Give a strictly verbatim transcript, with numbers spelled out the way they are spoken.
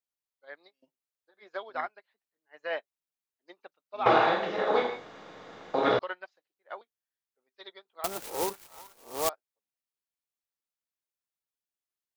فاهمني؟ ده بيزود إمم. عندك حته الانعزال، ان انت بتطلع على حاجات كتير قوي وبتقارن نفسك كتير قوي، فبالتالي بينتج عنك شعور هو